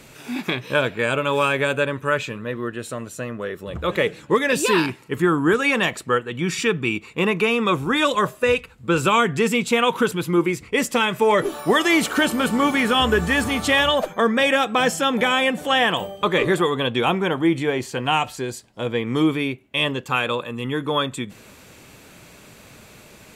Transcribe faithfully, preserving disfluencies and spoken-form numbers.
Okay, I don't know why I got that impression. Maybe we're just on the same wavelength. Okay, we're gonna see yeah. if you're really an expert that you should be in a game of real or fake bizarre Disney Channel Christmas movies. It's time for, were these Christmas movies on the Disney Channel or made up by some guy in flannel? Okay, here's what we're gonna do. I'm gonna read you a synopsis of a movie and the title, and then you're going to